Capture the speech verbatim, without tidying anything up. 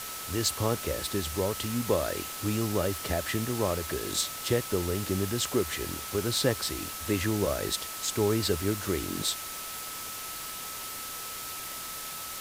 This podcast is brought to you by Real Life Captioned Eroticas. Check the link in the description for the sexy, visualized stories of your dreams.